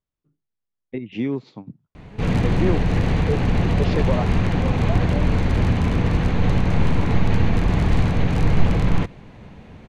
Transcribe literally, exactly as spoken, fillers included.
Edilson. Viu? Eu chego lá.